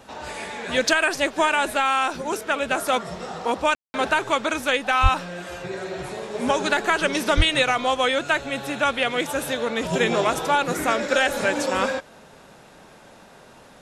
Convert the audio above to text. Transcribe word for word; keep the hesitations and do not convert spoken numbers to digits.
Jučerašnjeg poraza uspjeli da se oporavimo tako brzo i da, mogu da kažem, izdominiramo ovoj utakmici i dobijemo ih sa sigurnih tri nula. Stvarno sam presrećna.